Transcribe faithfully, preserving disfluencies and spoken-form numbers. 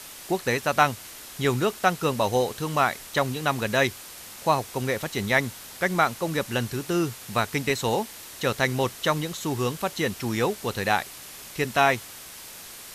quốc tế gia tăng, nhiều nước tăng cường bảo hộ thương mại trong những năm gần đây. Khoa học công nghệ phát triển nhanh, cách mạng công nghiệp lần thứ tư và kinh tế số trở thành một trong những xu hướng phát triển chủ yếu của thời đại. Thiên tai,